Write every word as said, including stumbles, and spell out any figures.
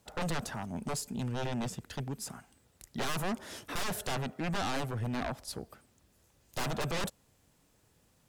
untertan und mussten ihm regelmäßig Tribut zahlen. Jahwe half David überall, wohin er auch zog. David erbaute